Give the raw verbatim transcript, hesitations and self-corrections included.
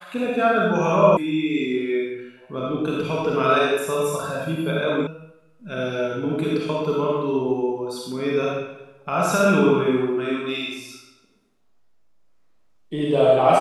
احكي لك يعني البهارات في. ممكن تحط معلقة صلصة خفيفة قوي. آه، ممكن تحط برضو اسمه ايه ده، عسل و- ومايونيز. ايه ده العسل؟